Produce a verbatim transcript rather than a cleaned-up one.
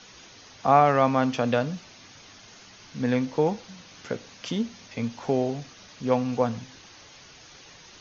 R. Ramachandran, Milenko Prvacki and Koh Yong Guan.